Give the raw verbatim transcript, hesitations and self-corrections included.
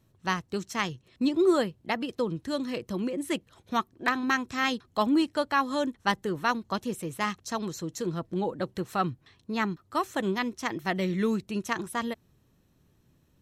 và tiêu chảy. Những người đã bị tổn thương hệ thống miễn dịch hoặc đang mang thai có nguy cơ cao hơn và tử vong có thể xảy ra trong một số trường hợp ngộ độc thực phẩm, nhằm góp phần ngăn chặn và đẩy lùi tình trạng gian lận